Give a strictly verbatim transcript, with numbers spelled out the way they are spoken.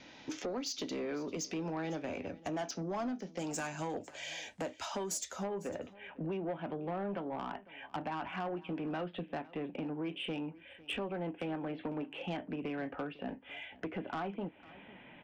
forced to do is be more innovative. And that's one of the things I hope that post-COVID we will have learned a lot about how we can be most effective in reaching children and families when we can't be there in person. Because I think